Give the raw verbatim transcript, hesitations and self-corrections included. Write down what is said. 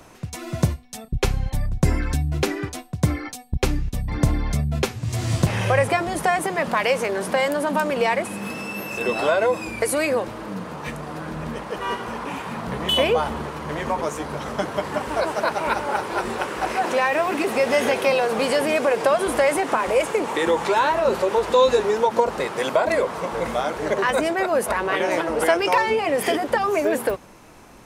Pero es que a mí ustedes se me parecen, ¿ustedes no son familiares? Pero claro. ¿Es su hijo? Es mi ¿Sí? papá, es mi papacito. Claro, porque es que desde que los vi yo dije, pero todos ustedes se parecen. Pero claro, somos todos del mismo corte, del barrio. Del barrio. Así me gusta, Manuel. Usted me cae bien, usted de todo me gustó.